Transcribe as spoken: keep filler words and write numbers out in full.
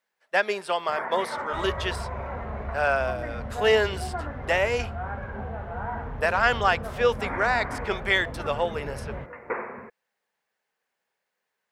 That means on my most religious, uh, cleansed day, that I'm like filthy rags compared to the holiness of